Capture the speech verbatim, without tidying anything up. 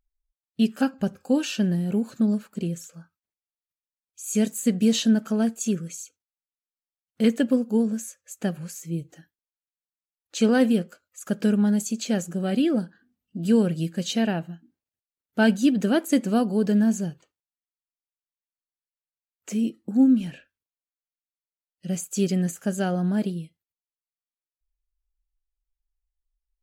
и, как подкошенная, рухнула в кресло. Сердце бешено колотилось. Это был голос с того света. Человек, с которым она сейчас говорила, Георгий Кочарава, погиб двадцать два года назад. «Ты умер?» — растерянно сказала Мария.